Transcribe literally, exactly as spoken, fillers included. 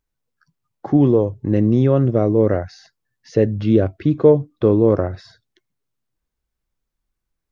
Kulo nenion valoras, sed ĝia piko doloras.